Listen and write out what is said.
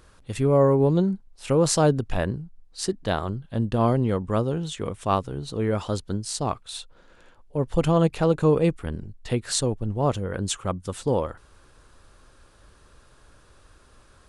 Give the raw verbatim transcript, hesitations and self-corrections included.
If you are a woman, throw aside the pen, sit down, and darn your brother's, your father's, or your husband's socks. Or put on a calico apron, take soap and water, and scrub the floor.